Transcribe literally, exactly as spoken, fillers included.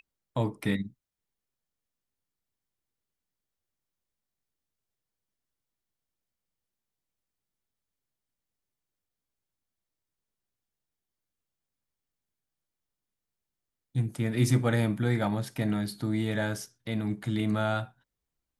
Ok, entiendo. Y si, por ejemplo, digamos que no estuvieras en un clima